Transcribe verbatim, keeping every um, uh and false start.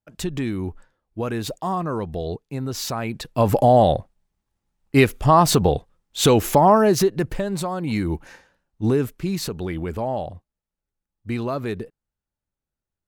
to do what is honorable in the sight of all. If possible, so far as it depends on you, live peaceably with all. Beloved,